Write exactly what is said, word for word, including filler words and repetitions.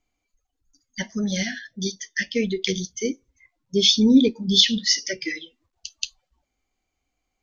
La première, dite accueil de qualité, définit les conditions de cet accueil.